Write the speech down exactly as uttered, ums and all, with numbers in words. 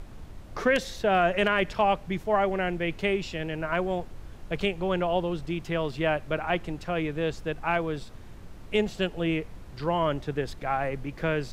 Chris uh, and I talked before I went on vacation, and I won't, I can't go into all those details yet, but I can tell you this, that I was instantly drawn to this guy because